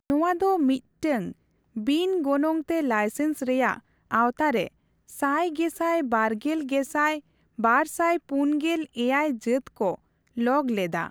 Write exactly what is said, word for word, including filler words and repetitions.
ᱱᱚᱣᱟ ᱫᱚ ᱢᱤᱫᱴᱟᱝ ᱵᱤᱱ ᱜᱚᱱᱚᱝᱛᱮ ᱞᱟᱭᱥᱮᱱᱥ ᱨᱮᱭᱟᱜ ᱟᱣᱛᱟᱨᱮ ᱥᱟᱭ ᱜᱮᱥᱟᱭ ᱵᱟᱨᱜᱮᱞ ᱜᱮᱥᱟᱭ ᱵᱟᱨᱥᱟᱭ ᱯᱩᱱᱜᱮᱞ ᱮᱭᱟᱭ ᱡᱟᱹᱛ ᱠᱚ ᱞᱚᱜ ᱞᱮᱫᱟ ᱾